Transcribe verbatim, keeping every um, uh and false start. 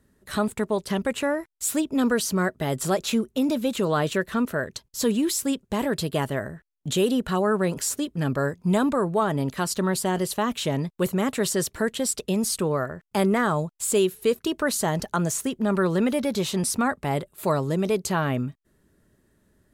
Comfortable temperature? Sleep Number Smart Beds let you individualize your comfort so you sleep better together. J D Power ranks Sleep Number number one in customer satisfaction with mattresses purchased in-store. And now, save fifty percent on the Sleep Number Limited Edition Smart Bed for a limited time.